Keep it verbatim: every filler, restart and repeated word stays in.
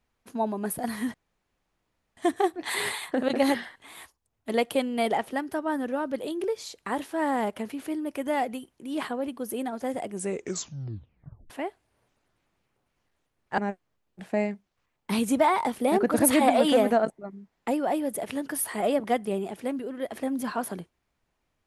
في ماما مثلا. بجد. لكن الافلام طبعا الرعب الانجليش، عارفه كان في فيلم كده ليه ليه حوالي جزئين او ثلاثة اجزاء اسمه، عارفاه؟ انا عارفاه. هي دي بقى انا افلام كنت قصص بخاف جدا من الفيلم حقيقيه. ده اصلا. ايوه ايوه، دي افلام قصص حقيقيه بجد، يعني افلام بيقولوا الافلام دي حصلت.